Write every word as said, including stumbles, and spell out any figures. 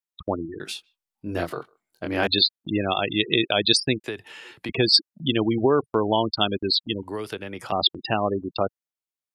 twenty years. Never. I mean, I just, you know, I it I just think that because, you know, we were for a long time at this, you know, growth at any cost mentality. We talked